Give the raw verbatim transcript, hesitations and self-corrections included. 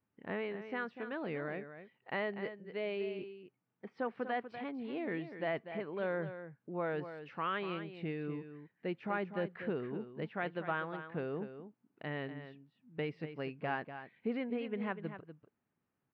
I mean, it sounds familiar, right? And they, so for that ten years that Hitler was trying to, they tried the coup, they tried the violent coup, and basically got, he didn't even have the